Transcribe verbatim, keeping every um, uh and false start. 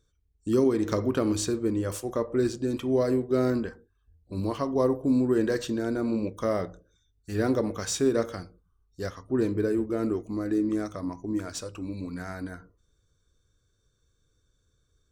Yoweri Kaguta Museveni yafuuka pulezidenti wa Uganda mu mwaka gwa lukumi lwenda kinaana mu mukaaga era nga mu kaseera kano yakakulembera Uganda okumala emyaka amakumi asatu mu munaana.